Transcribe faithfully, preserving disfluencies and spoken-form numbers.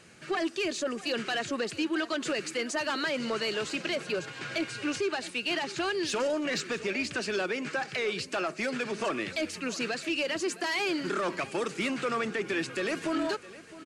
Cualquier solución para su vestíbulo con su extensa gama en modelos y precios. Exclusivas Figueras son... Son especialistas en la venta e instalación de buzones. Exclusivas Figueras está en... Rocafort ciento noventa y tres, teléfono...